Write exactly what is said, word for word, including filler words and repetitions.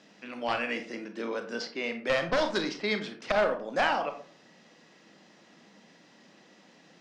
didn't want anything to do with this game, Ben. Both of these teams are terrible. Now, the